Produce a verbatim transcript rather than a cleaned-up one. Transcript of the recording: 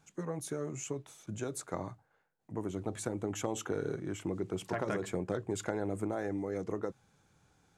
Biorąc, ja już od dziecka, bo wiesz, jak napisałem tę książkę, jeśli mogę też pokazać tak, tak. ją, tak? Mieszkania na wynajem, moja droga